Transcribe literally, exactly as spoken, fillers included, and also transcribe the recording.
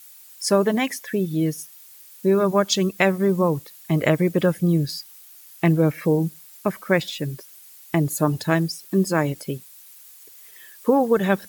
So the next three years, we were watching every vote and every bit of news, and were full of questions and sometimes anxiety. Who would have